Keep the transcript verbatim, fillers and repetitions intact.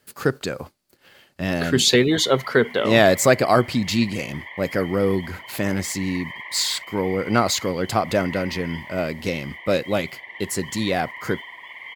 Crypto. And Crusaders of Crypto. Yeah, it's like an R P G game, like a rogue fantasy scroller, not scroller, top-down dungeon uh, game, but like it's a D app crypt,